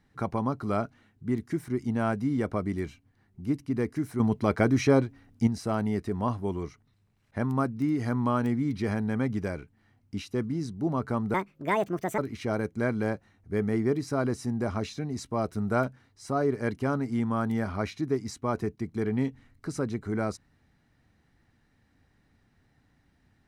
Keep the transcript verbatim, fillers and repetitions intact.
kapamakla bir küfrü inadi yapabilir. Gitgide küfrü mutlaka düşer, insaniyeti mahvolur. Hem maddi hem manevi cehenneme gider. İşte biz bu makamda gayet muhtasar işaretlerle ve Meyve Risalesinde haşrın ispatında sair erkan-ı imaniye haşrı de ispat ettiklerini kısacık hülas